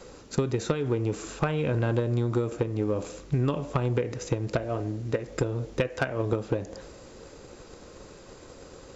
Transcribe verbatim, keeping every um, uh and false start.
So that's why when you find another new girlfriend, you will not find back the same type on that girl, that type of girlfriend.